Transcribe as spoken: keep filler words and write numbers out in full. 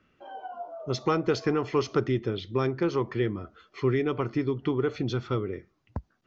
Les plantes tenen flors petites, blanques o crema, florint a partir d'octubre fins a febrer.